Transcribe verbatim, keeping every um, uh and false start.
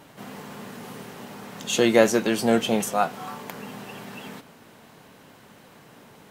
Show you guys that there's no chain slap.